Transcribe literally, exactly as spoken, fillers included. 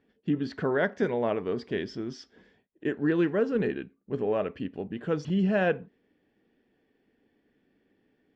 he was correct in a lot of those cases, it really resonated with a lot of people because he had